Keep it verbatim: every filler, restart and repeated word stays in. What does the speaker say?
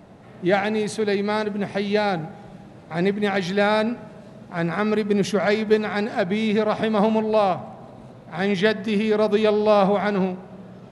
يعني سليمان بن حيان عن ابن عجلان عن عمرو بن شعيب عن أبيه رحمهم الله عن جده رضي الله عنه